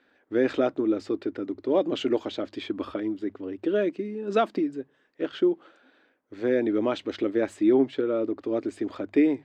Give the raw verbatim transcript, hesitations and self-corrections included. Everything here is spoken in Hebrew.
והחלטנו לעשות את הדוקטורט, מה שלא חשבתי שבחיים זה כבר יקרה, כי עזבתי את זה איכשהו, ואני ממש בשלבי הסיום של הדוקטורט לשמחתי,